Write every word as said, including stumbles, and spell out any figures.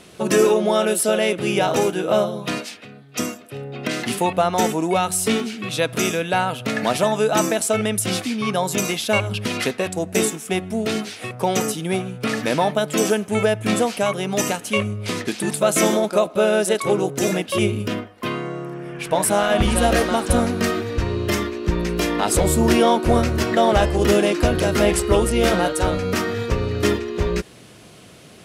Ou deux, au moins le soleil brilla au dehors. Il faut pas m'en vouloir si j'ai pris le large. Moi j'en veux à personne même si je finis dans une décharge. J'étais trop essoufflé pour continuer. Même en peinture je ne pouvais plus encadrer mon quartier. De toute façon mon corps pesait trop lourd pour mes pieds. Je pense à Elisabeth Martin, à son sourire en coin dans la cour de l'école qui avait explosé un matin.